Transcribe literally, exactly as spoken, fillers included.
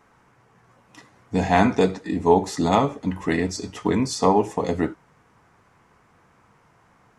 The hand that evokes love and creates a twin soul for every